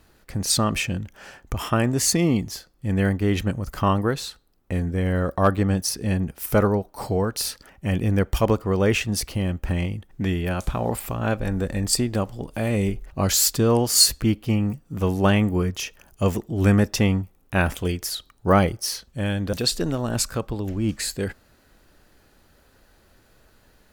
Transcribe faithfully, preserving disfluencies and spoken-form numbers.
consumption behind the scenes in their engagement with Congress, in their arguments in federal courts, and in their public relations campaign, the uh, Power Five and the N C double A are still speaking the language of limiting athletes' rights. And uh, just in the last couple of weeks, there